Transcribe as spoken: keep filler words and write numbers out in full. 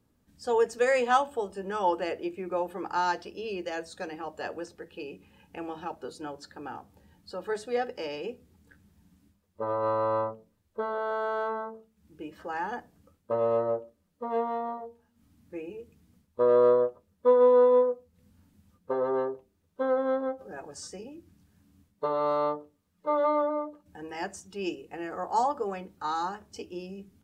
So it's very helpful to know that if you go from ah to e, that's going to help that whisper key and will help those notes come out. So first we have A, B flat, B, that was C, and that's D. And they're all going ah to E